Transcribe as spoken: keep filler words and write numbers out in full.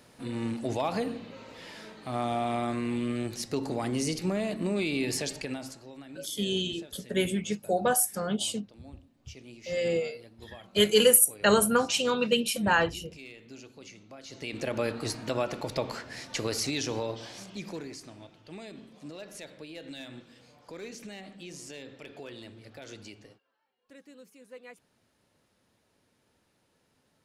Уваги, спілкування з дітьми, ну і все ж таки нас головна місія... Que, que prejudicou bastante. É, eles, elas não tinham uma identidade. Дуже хочуть бачити, їм треба якось давати ковток чогось свіжого і корисного. То ми на лекціях поєднуємо корисне із прикольним, як кажуть діти. Третину всіх занять